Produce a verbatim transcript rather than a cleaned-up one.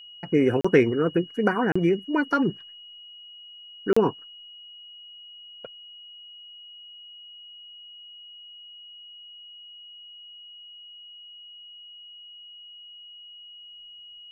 thì không có tiền nó phải báo làm gì, không quan tâm, đúng không?